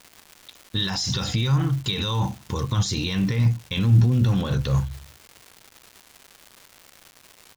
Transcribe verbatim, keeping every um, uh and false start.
La situación quedó, por consiguiente, en un punto muerto.